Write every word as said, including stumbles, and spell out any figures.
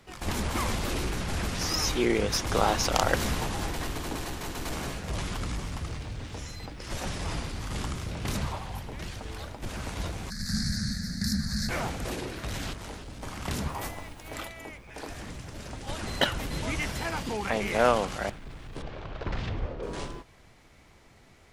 Serious glass art. I know, right?